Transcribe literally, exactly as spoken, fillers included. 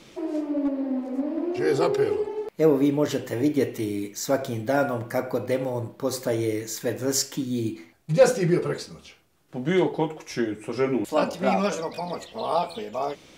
Že je zapelo. Evo vi možete vidjeti svakim danom kako demon postaje sve drskiji. Gdje si ti bio preksinoć? Pa bio kod kuće sa ženom. Sad mi možemo pomoći, polako je bak.